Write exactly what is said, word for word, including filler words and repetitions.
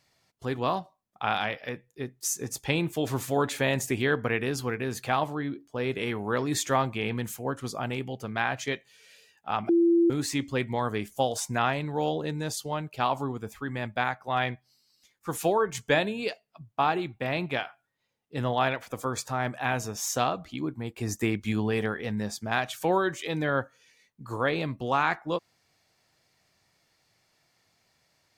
played well. I it, it's it's painful for Forge fans to hear, but it is what it is. Calvary played a really strong game, and Forge was unable to match it. Um, Moosey played more of a false nine role in this one. Calvary with a three-man back line. For Forge, Benny Badibanga in the lineup for the first time as a sub. He would make his debut later in this match. Forge in their gray and black look.